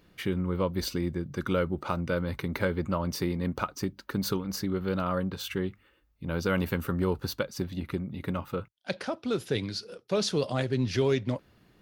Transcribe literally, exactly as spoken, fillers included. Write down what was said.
with obviously the, the global pandemic and COVID nineteen impacted consultancy within our industry? You know, is there anything from your perspective you can you can offer? A couple of things. First of all, I've enjoyed not